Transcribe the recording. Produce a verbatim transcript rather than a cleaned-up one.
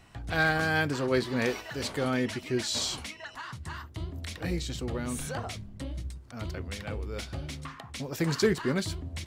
And as always, we're going to hit this guy because he's just all round. I don't really know what the what the things do, to be honest.